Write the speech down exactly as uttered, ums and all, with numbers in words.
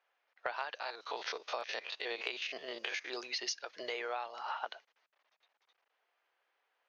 Rahad Agricultural Project, Irrigation and Industrial Uses of Nair Al Ahad.